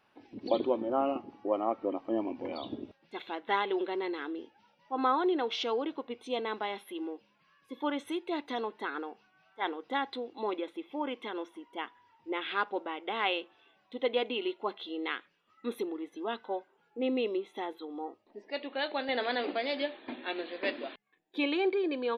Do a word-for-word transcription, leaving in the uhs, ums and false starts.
Watu wamelala, wanawake wanafanya mambo yao. Tafadhali ungana nami kwa maoni na ushauri kupitia namba ya simu sifuri sita tano tano tano tatu moja sifuri tano sita, na hapo baadaye tutajadili kwa kina. Msimulizi wako ni mimi Sazumo. Nisikia tukawekwa nne na maana amefanyaje? Amepepetwa. Kilindi ni